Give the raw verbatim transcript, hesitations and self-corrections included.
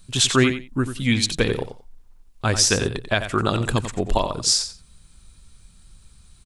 just straight refused bail, I said after an uncomfortable pause.